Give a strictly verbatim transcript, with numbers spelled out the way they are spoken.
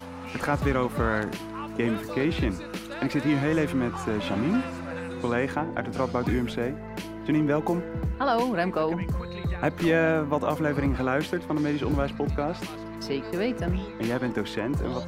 Het gaat weer over gamification. En ik zit hier heel even met uh, Janine, collega uit het Radboud U M C. Janine, welkom. Hallo, Remco. Heb je wat afleveringen geluisterd van de Medisch Onderwijs podcast? Zeker weten. En jij bent docent. En wat